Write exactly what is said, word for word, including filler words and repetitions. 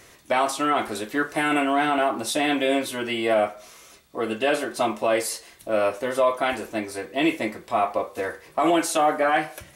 bouncing around. Because if you're pounding around out in the sand dunes or the uh, or the desert someplace, uh, there's all kinds of things that anything could pop up there. I once saw a guy